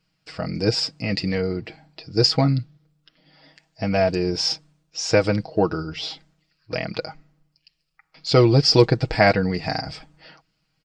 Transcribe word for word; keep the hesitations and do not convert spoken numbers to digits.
from this antinode to this one, and that is seven quarters lambda. So let's look at the pattern we have.